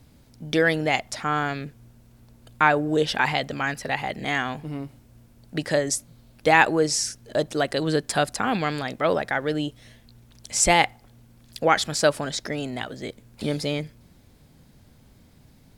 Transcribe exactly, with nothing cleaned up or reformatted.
during that time, I wish I had the mindset I had now, mm-hmm. because that was a, like, it was a tough time where I'm like, bro, like I really sat, watched myself on a screen, and that was it. You know what I'm saying?